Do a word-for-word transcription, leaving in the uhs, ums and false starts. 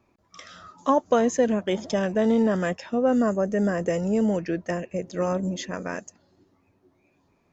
آب باعث رقیق کردن نمک‌ها و مواد معدنی موجود در ادرار می‌شود.